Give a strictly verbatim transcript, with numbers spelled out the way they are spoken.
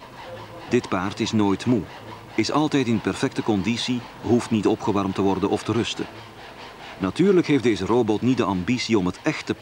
Dit paard is nooit moe, is altijd in perfecte conditie, hoeft niet opgewarmd te worden of te rusten. Natuurlijk heeft deze robot niet de ambitie om het echte